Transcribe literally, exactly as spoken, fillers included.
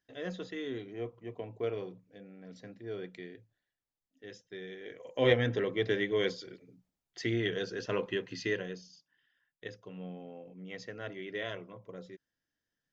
En eso sí, yo, yo concuerdo en el sentido de que, este, obviamente lo que yo te digo es, eh, sí, es, es algo que yo quisiera, es, es como mi escenario ideal, ¿no? Por así